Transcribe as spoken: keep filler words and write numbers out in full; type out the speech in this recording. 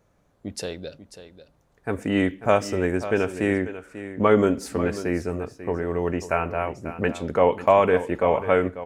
we take that. We take that. And for you personally, there's been a few, been a few moments from this season that probably would already stand out. You mentioned the goal at Cardiff, your goal at home.